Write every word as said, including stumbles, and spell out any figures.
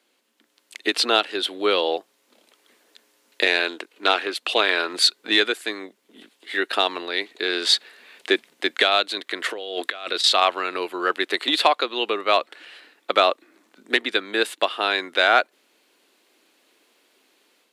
it's not his will and not his plans. The other thing you hear commonly is that, that God's in control, God is sovereign over everything. Can you talk a little bit about about maybe the myth behind that?